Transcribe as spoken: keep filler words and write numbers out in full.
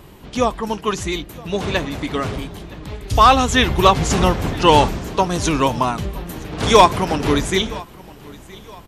কিয় আক্ৰমণ কৰিছিল মহিলা শিল্পীগৰাকীক? পালহাজিৰ গোলাপ হুছেইনৰ পুত্ৰ তমেজুৰ ৰহমান কিয় আক্ৰমণ কৰিছিল?